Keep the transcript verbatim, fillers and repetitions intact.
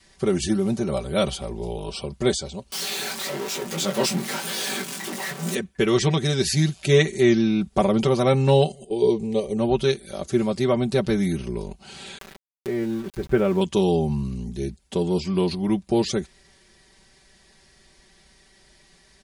previsiblemente le va a llegar, salvo sorpresas, ¿no? Salvo sorpresa cósmica. Eh, pero eso no quiere decir que el Parlamento catalán no, no, no vote afirmativamente a pedirlo. El, se espera el voto de todos los grupos